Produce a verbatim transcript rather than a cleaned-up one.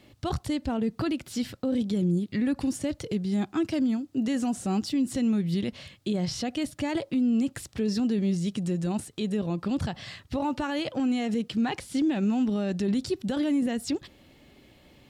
Porté par le collectif Origami, le concept est bien un camion, des enceintes, une scène mobile et à chaque escale, une explosion de musique, de danse et de rencontres. Pour en parler, on est avec Maxime, membre de l'équipe d'organisation.